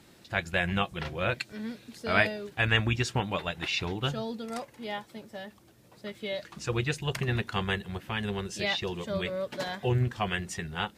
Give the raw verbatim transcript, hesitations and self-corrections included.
tags there not going to work. Mm-hmm. So all right, and then we just want what, like the shoulder? Shoulder up, yeah, I think so. So if you. So we're just looking in the comment and we're finding the one that says yeah, shoulder up. Shoulder and we're up there. Uncommenting that.